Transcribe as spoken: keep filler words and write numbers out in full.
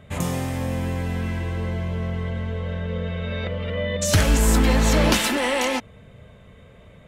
Chase me, chase me.